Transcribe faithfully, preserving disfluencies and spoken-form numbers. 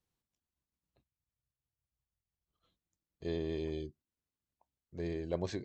Eh, de la música.